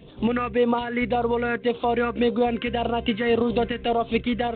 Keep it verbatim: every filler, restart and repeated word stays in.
منابع محلی در ولایت فاریاب میگویند که در نتیجه رویداد ترافیکی در